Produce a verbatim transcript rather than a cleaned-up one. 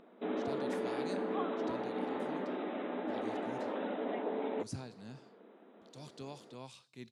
Standortfrage, Standortantwort. Ja, geht gut. Muss halt, ne? Doch, doch, doch, geht